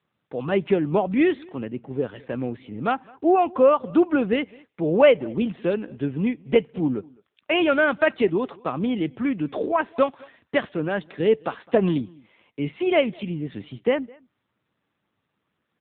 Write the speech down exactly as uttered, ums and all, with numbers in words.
pour Michael Morbius, qu'on a découvert récemment au cinéma, ou encore W pour Wade Wilson, devenu Deadpool. Et il y en a un paquet d'autres parmi les plus de trois cents personnages créés par Stan Lee. Et s'il a utilisé ce système,